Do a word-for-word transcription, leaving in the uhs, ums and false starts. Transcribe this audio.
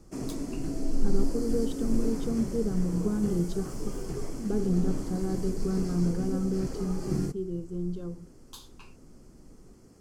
Abakubi b'ekitongole ky'omupiira mu ggwanga ekya F A C bagenda kutalaaga eggwanga nga balambula ttiimu z'omupiira ez'enjawulo.